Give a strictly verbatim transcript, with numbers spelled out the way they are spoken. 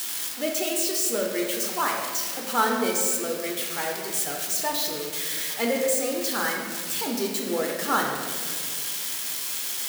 The taste of Slowbridge was quiet. Upon this, Slowbridge prided itself especially, and at the same time tended toward economy.